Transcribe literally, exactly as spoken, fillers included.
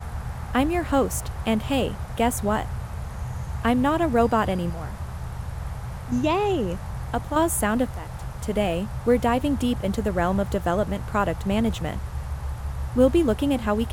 I'm your host, and hey, guess what? I'm not a robot anymore. Yay! Applause sound effect. Today, we're diving deep into the realm of development product management. We'll be looking at how we can